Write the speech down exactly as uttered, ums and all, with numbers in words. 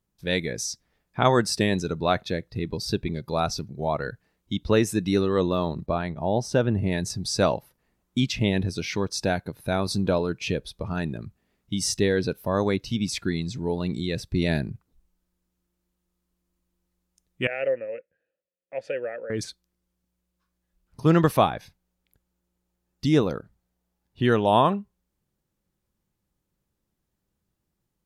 Vegas. Howard stands at a blackjack table sipping a glass of water. He plays the dealer alone, buying all seven hands himself. Each hand has a short stack of one thousand dollar chips behind them. He stares at faraway T V screens rolling E S P N. Yeah, I don't know it. I'll say rat race. Clue number five. Dealer. Here long?